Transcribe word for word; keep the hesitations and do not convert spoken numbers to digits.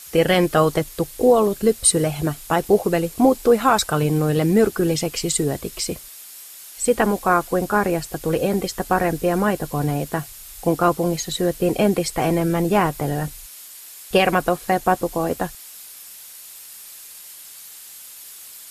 Rentoutettu kuollut lypsylehmä tai puhveli muuttui haaskalinnuille myrkylliseksi syötiksi. Sitä mukaan kuin karjasta tuli entistä parempia maitokoneita, kun kaupungissa syötiin entistä enemmän jäätelöä, kermatoffee-patukoita